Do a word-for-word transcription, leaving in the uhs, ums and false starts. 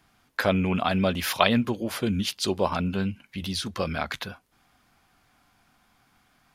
kann nun einmal die freien Berufe nicht so behandeln wie die Supermärkte.